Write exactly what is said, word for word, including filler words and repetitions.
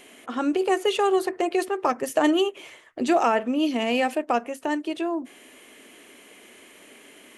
हम भी कैसे श्योर हो सकते हैं कि उसमें पाकिस्तानी जो आर्मी है या फिर पाकिस्तान की जो